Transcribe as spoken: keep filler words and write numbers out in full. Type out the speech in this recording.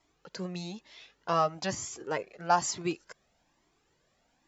to me um just like last week